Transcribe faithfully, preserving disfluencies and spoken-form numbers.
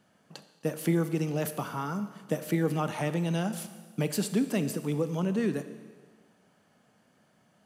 That fear of getting left behind, that fear of not having enough, makes us do things that we wouldn't want to do. That